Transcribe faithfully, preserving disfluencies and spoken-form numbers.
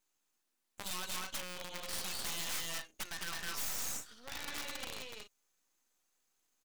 modules you can in the house. Right.